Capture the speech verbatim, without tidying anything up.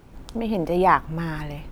ไม่เห็นจะอยากมาเลย